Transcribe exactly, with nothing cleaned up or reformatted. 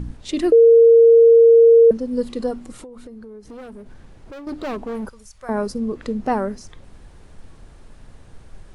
She took and then lifted up the forefinger of the other, while the dog wrinkled his brows and looked embarrassed.